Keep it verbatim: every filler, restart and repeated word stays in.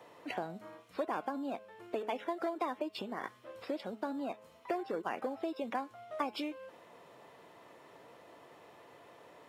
城福岛方面，北白川宫大飞群马；茨城方面，东九馆宫飞剑刚、爱知。